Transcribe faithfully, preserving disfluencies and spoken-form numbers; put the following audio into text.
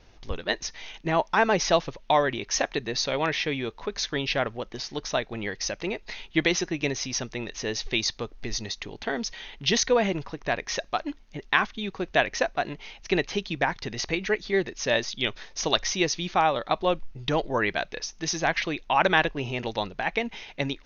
upload events. Now, I myself have already accepted this, so I want to show you a quick screenshot of what this looks like when you're accepting it. You're basically going to see something that says Facebook Business Tool Terms. Just go ahead and click that accept button, and after you click that accept button, it's going to take you back to this page right here that says, you know, select C S V file or upload. Don't worry about this. This is actually automatically handled on the back end, and the